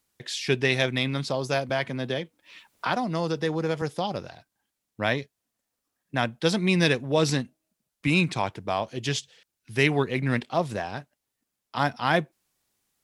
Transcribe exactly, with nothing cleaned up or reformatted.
should they have named themselves that back in the day? I don't know that they would have ever thought of that. Right now, it doesn't mean that it wasn't being talked about. It just, they were ignorant of that. I, I